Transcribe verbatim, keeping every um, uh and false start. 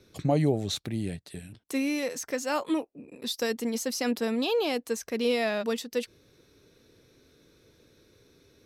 мое восприятие. Ты сказал, ну, что это не совсем твое мнение, это скорее больше точка